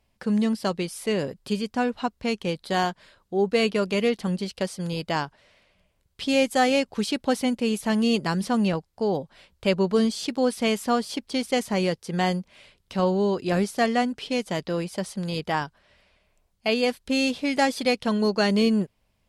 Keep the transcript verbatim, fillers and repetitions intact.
금융 서비스, 디지털 화폐 계좌 오백여 개를 정지시켰습니다. 피해자의 구십 퍼센트 이상이 남성이었고 대부분 십오 세에서 십칠 세 사이였지만 겨우 열 살 난 피해자도 있었습니다. 에이에프피 힐다실의 경무관은